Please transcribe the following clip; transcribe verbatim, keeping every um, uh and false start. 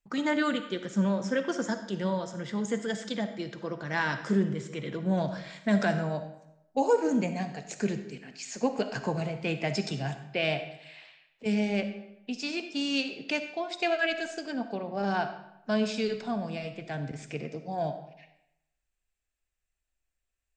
得意な料理っていうか、その、それこそさっきのその小説が好きだっていうところから来るんですけれども、なんかあの、オーブンでなんか作るっていうのにすごく憧れていた時期があって、で、一時期結婚して割とすぐの頃は、毎週パンを焼いてたんですけれども、